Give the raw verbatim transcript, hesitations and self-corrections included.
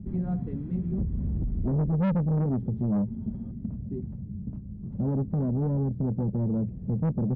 quedas en medio. La situación se pone visto, sí. Sí. A ver, espera, voy a ver si lo puedo traer de aquí, porque